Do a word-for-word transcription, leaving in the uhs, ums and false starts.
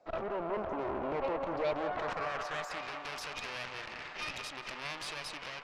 पूरे मुल्क में नेटो की जारी फैसला सियासी लंगर से हुआ है, जिसमें तमाम सियासी